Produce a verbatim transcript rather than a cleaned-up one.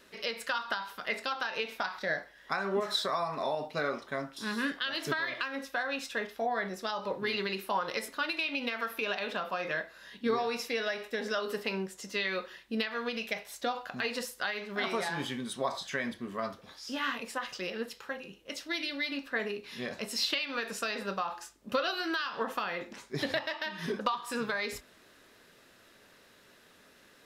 It's got that. It's got that it factor. And it works on all player accounts. Mm-hmm. And it's very and it's very straightforward as well, but really really fun. It's the kind of game you never feel out of either. You yeah. always feel like there's loads of things to do. You never really get stuck. Mm. I just I really. And plus, yeah. you can just watch the trains move around the place. Yeah, exactly, and it's pretty. It's really really pretty. Yeah. It's a shame about the size of the box, but other than that, we're fine. The box is very.